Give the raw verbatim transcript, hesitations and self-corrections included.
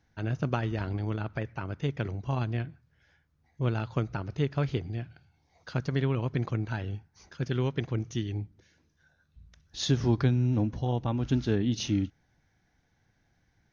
อันนั้นสบายอย่างหนึ่งเวลาไปต่างประเทศกับหลวงพ่อเนี่ยเวลาคนต่างประเทศเขาเห็นเนี่ยเขาจะไม่รู้หรอกว่าเป็นคนไทยเขาจะรู้ว่าเป็นคนจีน师父跟龙婆巴木尊者一起